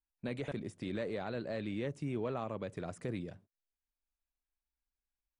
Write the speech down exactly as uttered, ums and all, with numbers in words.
نجح في الاستيلاء على الآليات والعربات العسكرية.